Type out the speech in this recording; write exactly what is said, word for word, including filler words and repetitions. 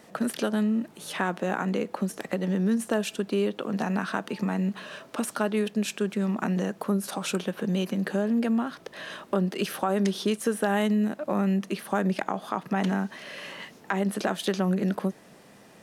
Künstlerin. Ich habe an der Kunstakademie Münster studiert und danach habe ich mein Postgraduiertenstudium an der Kunsthochschule für Medien Köln gemacht. Und ich freue mich, hier zu sein und ich freue mich auch auf meine Einzelausstellung in Kunst.